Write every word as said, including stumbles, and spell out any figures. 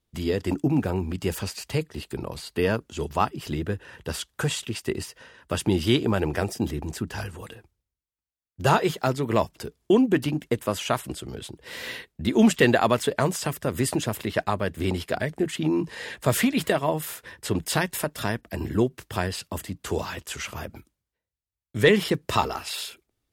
die er den Umgang mit dir fast täglich genoss, der, so wahr ich lebe, das Köstlichste ist, was mir je in meinem ganzen Leben zuteil wurde. Da ich also glaubte, unbedingt etwas schaffen zu müssen, die Umstände aber zu ernsthafter wissenschaftlicher Arbeit wenig geeignet schienen, verfiel ich darauf, zum Zeitvertreib einen Lobpreis auf die Torheit zu schreiben. Welche Pallas,